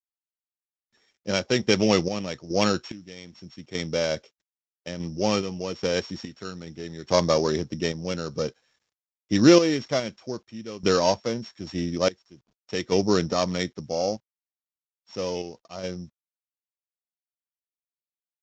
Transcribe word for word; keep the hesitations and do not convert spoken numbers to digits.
And I think they've only won like one or two games since he came back. And one of them was that S E C tournament game you were talking about where he hit the game winner. But he really has kind of torpedoed their offense because he likes to take over and dominate the ball. So I'm